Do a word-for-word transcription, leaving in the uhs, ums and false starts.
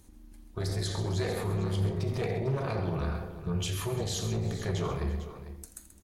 Queste scuse furono smentite una ad una, non ci fu nessuna impiccagione.